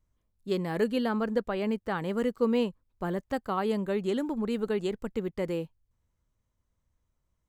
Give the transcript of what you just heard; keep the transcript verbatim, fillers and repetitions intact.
என் அருகில் அமர்ந்து பயணித்த அனைவருக்குமே பலத்த காயங்கள், எலும்பு முறிவுகள் ஏற்பட்டுவிட்டதே